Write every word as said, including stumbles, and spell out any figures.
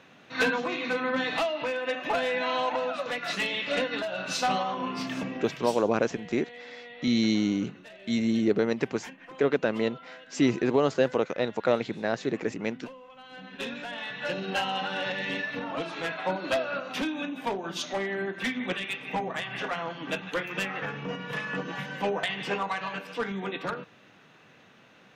Tu estómago lo va a resentir. Y, y obviamente pues creo que también sí, es bueno estar enfocado en el gimnasio y el crecimiento.